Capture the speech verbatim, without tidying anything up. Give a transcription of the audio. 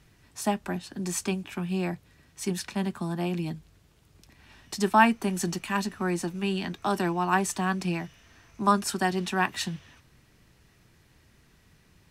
separate and distinct from here, seems clinical and alien. To divide things into categories of me and other while I stand here, months without interaction,